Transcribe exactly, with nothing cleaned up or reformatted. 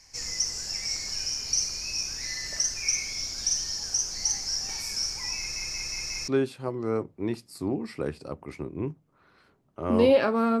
Haben wir nicht so schlecht abgeschnitten. Ähm, nee, aber